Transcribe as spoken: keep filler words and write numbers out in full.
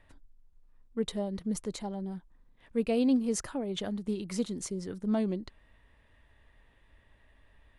returned Mister Challoner, regaining his courage under the exigencies of the moment.